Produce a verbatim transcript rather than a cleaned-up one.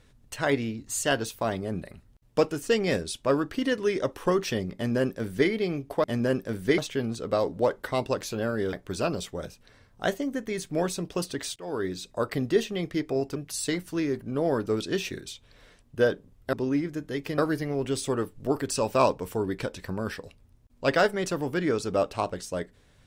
tidy, satisfying ending. But the thing is, by repeatedly approaching and then evading que- and then evading questions about what complex scenarios present us with, I think that these more simplistic stories are conditioning people to safely ignore those issues, that I believe that they can everything will just sort of work itself out before we cut to commercial. Like, I've made several videos about topics like